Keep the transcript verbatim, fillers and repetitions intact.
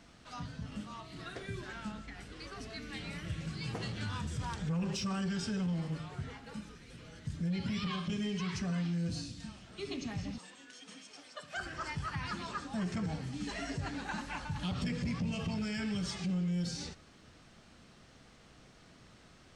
Don't try this at home. Many people have been injured trying this. You can try this. Hey, come on. I pick people up on the endless doing this.